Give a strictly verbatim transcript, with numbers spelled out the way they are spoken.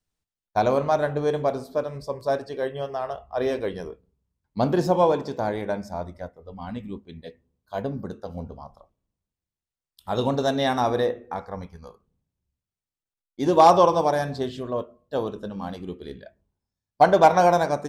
തലവന്മാർ രണ്ടുപേരും പരസ്പരം സംസാരിച്ച് കഴിഞ്ഞു എന്നാണ് അറിയാൻ കഴിഞ്ഞത്. മന്ത്രിസഭ വലിച്ചു താഴെയിടാൻ സാധിക്കാത്തത് മാണി ഗ്രൂപ്പിൻ്റെ കടും പിടുത്തം കൊണ്ട് മാത്രം. അതുകൊണ്ട് തന്നെയാണ് അവരെ ആക്രമിക്കുന്നത്. ഇത് വാ തുറന്ന് പറയാൻ ശേഷിയുള്ള ഒറ്റ ഒരുത്തനും മാണി ഗ്രൂപ്പിലില്ല. പണ്ട് ഭരണഘടന കത്തി